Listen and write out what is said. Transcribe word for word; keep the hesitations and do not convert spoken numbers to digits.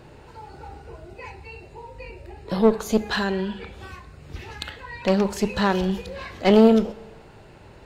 หกสิบพันแต่หกสิบพันอันนี้